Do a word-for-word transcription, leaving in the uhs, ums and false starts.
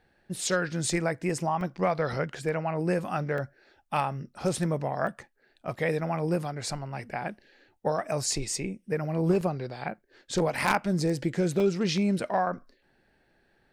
insurgency like the Islamic Brotherhood, because they don't want to live under um, Hosni Mubarak. Okay, they don't want to live under someone like that, or El-Sisi. They don't want to live under that. So what happens is, because those regimes are